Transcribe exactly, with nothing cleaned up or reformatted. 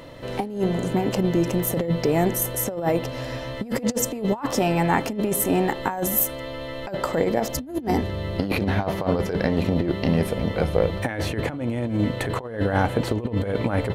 Any movement can be considered dance. So like you could just be walking and that can be seen as a choreographed movement. You can have fun with it and you can do anything with it. As you're coming in to choreograph, it's a little bit like a